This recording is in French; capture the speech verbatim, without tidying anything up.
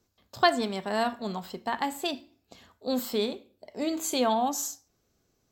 Troisième erreur, on n'en fait pas assez. On fait une séance